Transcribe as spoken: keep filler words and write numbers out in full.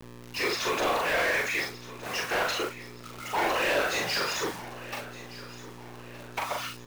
Giusto donne hai più, giocato, Andrea di giusto.